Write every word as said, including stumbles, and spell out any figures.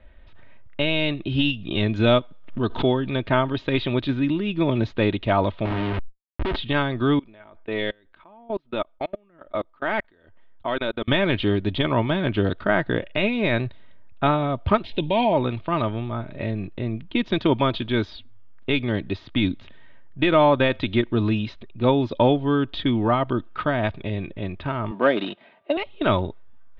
And he ends up recording a conversation, which is illegal in the state of California, which Jon Gruden out there calls the owner of Cracker, or the, the manager, the general manager of Cracker, and uh, punts the ball in front of him uh, and, and gets into a bunch of just ignorant disputes. Did all that to get released, goes over to Robert Kraft and, and Tom Brady. And, you know,